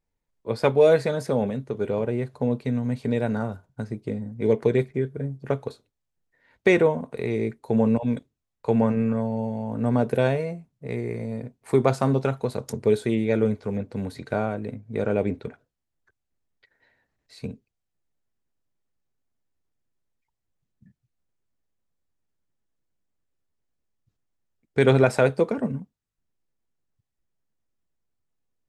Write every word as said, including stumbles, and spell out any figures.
O sea, puede haber sido en ese momento, pero ahora ya es como que no me genera nada. Así que igual podría escribir eh, otras cosas. Pero eh, como no, me- como no, no me atrae, eh, fui pasando otras cosas. Pues, por eso llegué a los instrumentos musicales y ahora a la pintura. Sí. ¿Pero la sabes tocar o no?